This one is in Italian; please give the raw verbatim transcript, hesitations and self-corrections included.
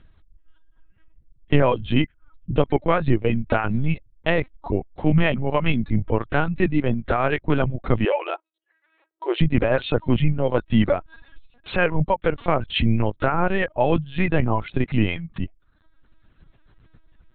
E oggi, dopo quasi vent'anni, ecco come è nuovamente importante diventare quella mucca viola. Così diversa, così innovativa. Serve un po' per farci notare oggi dai nostri clienti.